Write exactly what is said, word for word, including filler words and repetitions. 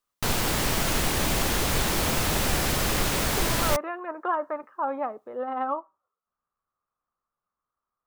ทำไมเรื่องนั้นกลายเป็นข่าวใหญ่ไปแล้ว